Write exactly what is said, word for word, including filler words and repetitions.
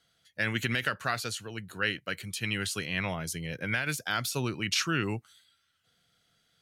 And we can make our process really great by continuously analyzing it. And that is absolutely true